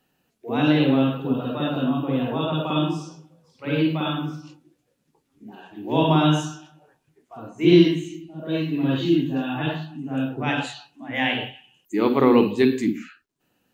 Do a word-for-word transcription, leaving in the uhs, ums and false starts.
wale watu watapata mambo ya water pumps, spray pumps, na warmers, fazils, hata hizi mashine za za kuacha mayai. The overall objective